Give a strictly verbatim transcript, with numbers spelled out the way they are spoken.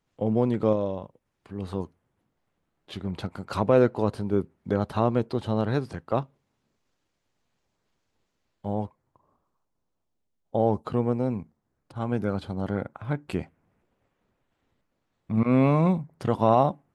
어머니가 불러서 지금 잠깐 가봐야 될 것 같은데 내가 다음에 또 전화를 해도 될까? 어, 어, 그러면은 다음에 내가 전화를 할게. 음, 들어가.